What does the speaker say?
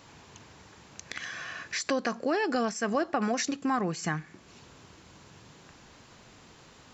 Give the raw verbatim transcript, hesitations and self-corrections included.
Что такое голосовой помощник Маруся?